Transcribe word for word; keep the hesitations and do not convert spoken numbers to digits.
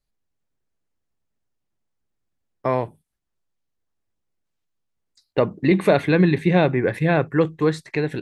اه. طب ليك في افلام اللي فيها بيبقى فيها بلوت تويست كده في